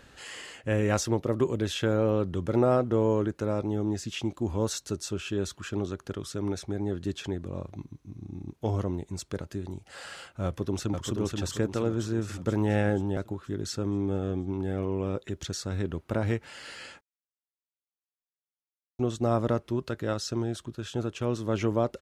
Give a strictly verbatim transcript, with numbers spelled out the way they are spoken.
Já jsem opravdu odešel do Brna, do literárního měsíčníku Host, což je zkušenost, za kterou jsem nesmírně vděčný, byla ohromně inspirativní. Potom jsem působil v České televizi v Brně, nějakou chvíli jsem měl i přesahy do Prahy. Z návratu, tak já jsem ji skutečně začal zvažovat